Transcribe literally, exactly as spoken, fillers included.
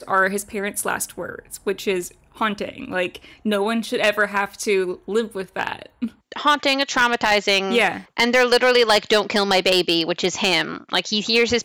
are his parents' last words, which is haunting. Like, no one should ever have to live with that. Haunting, traumatizing. Yeah. And they're literally like, don't kill my baby, which is him. Like, he hears his